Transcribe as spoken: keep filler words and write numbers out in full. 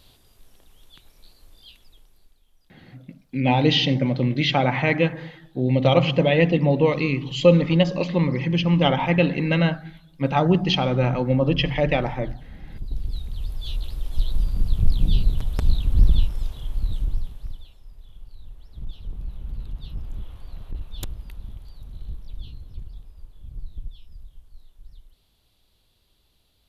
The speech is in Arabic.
معلش انت ما تمضيش على حاجة وما تعرفش تبعيات الموضوع ايه، خصوصا ان في ناس اصلا ما بيحبش امضي على حاجة لان انا ما اتعودتش على ده او ما مضيتش في حياتي على حاجة.